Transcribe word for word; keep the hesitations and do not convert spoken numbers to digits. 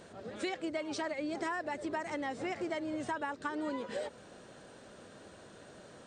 فاقدة لشرعيتها باعتبار أنها فاقدة لنصابها القانوني.